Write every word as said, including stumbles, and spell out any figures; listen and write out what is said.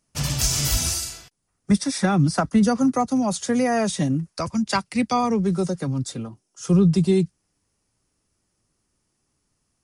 Mister Shams, আপনি যখন প্রথম অস্ট্রেলিয়ায় আসেন তখন চাকরি পাওয়ার অভিজ্ঞতা কেমন ছিল? শুরুর দিকে